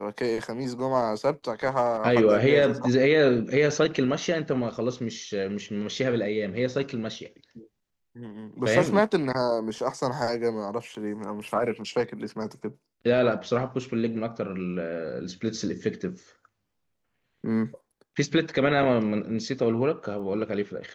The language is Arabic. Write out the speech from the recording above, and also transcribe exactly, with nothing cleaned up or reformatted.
اوكي، خميس جمعة سبت، بعد كده ه- هاخد ايوه، هي اجازة صح؟ هي هي سايكل ماشيه، انت ما خلاص مش مش ماشيها بالايام، هي سايكل ماشيه. م-م. بس انا فاهم. سمعت انها مش احسن حاجة، ما اعرفش ليه، أنا مش عارف، مش فاكر اللي سمعت كده. لا لا، بصراحه بوش بول ليج من اكتر السبليتس الافكتيف. امم. في سبليت كمان انا م- نسيت اقوله لك، هبقول لك عليه في الاخر.